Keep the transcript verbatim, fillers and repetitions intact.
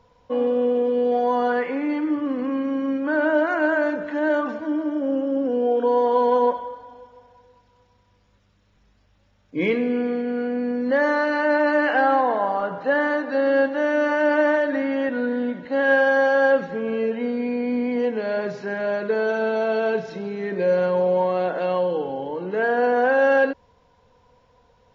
وَإِمَّا كَفُورًا إِنَّا أَعْتَدْنَا لِلْكَافِرِينَ سَلَاسِلَ وَأَغْلَالًا